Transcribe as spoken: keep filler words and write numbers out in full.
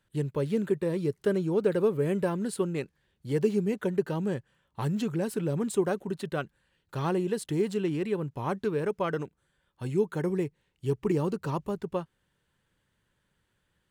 என் பையன்கிட்ட எத்தனையோ தடவ வேண்டாம்னு சொன்னேன், எதையுமே கண்டுக்காம அஞ்சு கிளாஸ் லெமன் சோடா குடிச்சுட்டான். காலையில ஸ்டேஜ்ல ஏறி அவன் பாட்டு வேற பாடணும். ஐயோ கடவுளே! எப்படியாவது காப்பாத்துப்பா!